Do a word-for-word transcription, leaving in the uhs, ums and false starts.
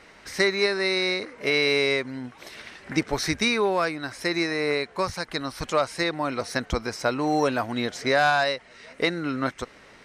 serie de eh, dispositivos, hay una serie de cosas que nosotros hacemos en los centros de salud, en las universidades, en nuestros